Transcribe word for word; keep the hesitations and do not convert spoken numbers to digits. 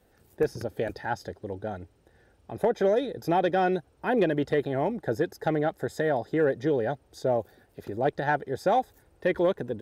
This is a fantastic little gun. Unfortunately, it's not a gun I'm going to be taking home because it's coming up for sale here at Julia. So if you'd like to have it yourself, take a look at the